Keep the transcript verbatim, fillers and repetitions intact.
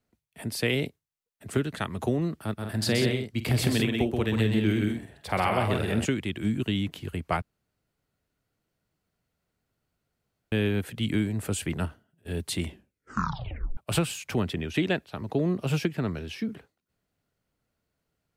han sagde, han flyttede sammen med konen, og han, han sagde, sagde, vi kan simpelthen ikke bo på den her lille ø. Tarawa hedder hans ø, det er et ø-rige, Kiribati. Øh, fordi øen forsvinder øh, til. Og så tog han til New Zealand sammen med konen, og så søgte han om asyl.